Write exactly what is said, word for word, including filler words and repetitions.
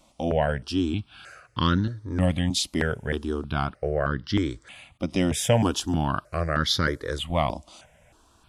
org on northern spirit radio dot org. But there is so much more on our site as well.